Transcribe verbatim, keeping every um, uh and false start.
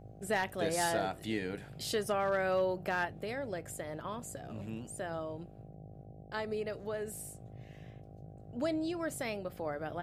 exactly. this uh, uh, feud. Cesaro got their licks in also. Mm-hmm. So, I mean, it was... When you were saying before about, like,